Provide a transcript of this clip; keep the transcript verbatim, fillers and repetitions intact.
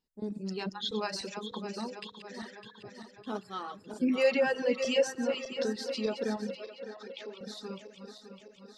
Мгм. Я нажилась уже в коммуналке. Ага. Мне реально тесно, то есть я прям хочу в свою